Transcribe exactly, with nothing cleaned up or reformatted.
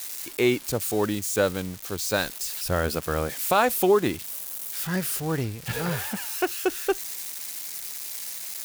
eight to forty-seven percent. Sorry, I was up early. five forty. five forty. Oh.